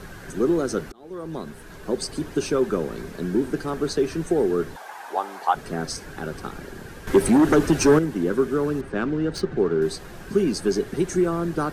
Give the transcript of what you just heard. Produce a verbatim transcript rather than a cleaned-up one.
As little as a dollar a month helps keep the show going and move the conversation forward, one podcast at a time. If you would like to join the ever-growing family of supporters, please visit patreon dot